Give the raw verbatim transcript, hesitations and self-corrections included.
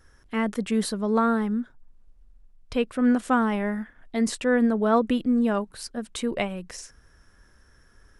Add the juice of a lime. Take from the fire and stir in the well-beaten yolks of two eggs.